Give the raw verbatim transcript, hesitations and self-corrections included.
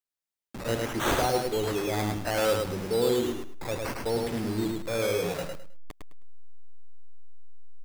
A disciple of one Arab, the boy had spoken with error.